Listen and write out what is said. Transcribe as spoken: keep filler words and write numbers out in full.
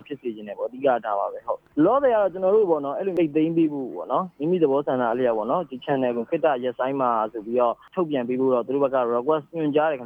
ဖြစ်စေခြင်းနဲ့ပေါ့အဓိကထားပါပဲဟုတ်လောတယ်ကတော့ကျွန်တော်တို့ပေါ့နော်အဲ့လိုမိတ်သိမ်းပြီးဘူးပေါ့နော်မိမိသဘောဆန္ဒအလျောက်ပေါ့နော်ဒီ channel ကိုခေတ္တရက်ဆိုင်မှာဆိုပြီးတော့ထုတ်ပြန်ပေးလို့တော့သူတို့ဘက်က request ညွှန်ကြားတယ်